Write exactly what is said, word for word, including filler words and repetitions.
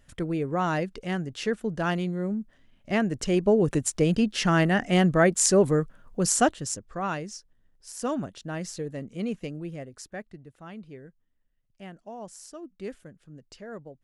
After we arrived, and the cheerful dining room, and the table with its dainty china and bright silver was such a surprise, so much nicer than anything we had expected to find here, and all so different from the terrible